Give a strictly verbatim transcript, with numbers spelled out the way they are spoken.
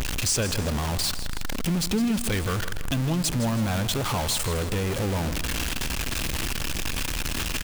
he said to the mouse. "You must do me a favor, and once more manage the house for a day alone."